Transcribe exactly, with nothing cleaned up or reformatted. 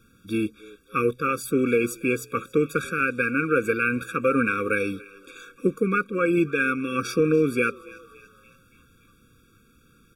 دي او تاسو له اس پی اس پښتو څخه د نن ورځې لاند خبرونه اورئ. حکومت وايي د معاشونو زیات